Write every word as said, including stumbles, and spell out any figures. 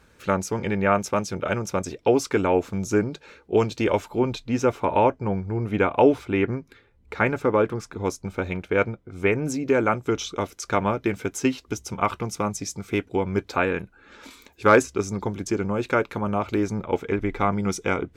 Pflanzungen in den Jahren zwanzig und einundzwanzig ausgelaufen sind und die aufgrund dieser Verordnung nun wieder aufleben, keine Verwaltungskosten verhängt werden, wenn sie der Landwirtschaftskammer den Verzicht bis zum achtundzwanzigsten Februar mitteilen. Ich weiß, das ist eine komplizierte Neuigkeit, kann man nachlesen auf l w k Bindestrich r l